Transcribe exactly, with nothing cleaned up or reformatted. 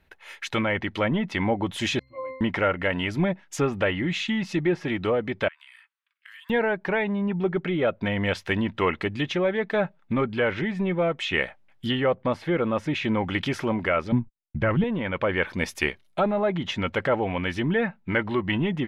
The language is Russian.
что на этой планете могут существовать микроорганизмы, создающие себе среду обитания. Венера — крайне неблагоприятное место не только для человека, но для жизни вообще. Ее атмосфера насыщена углекислым газом, давление на поверхности аналогично таковому на Земле на глубине